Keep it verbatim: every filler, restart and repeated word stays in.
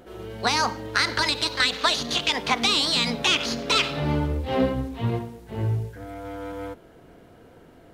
Well, I'm gonna get my first chicken today, and that's that.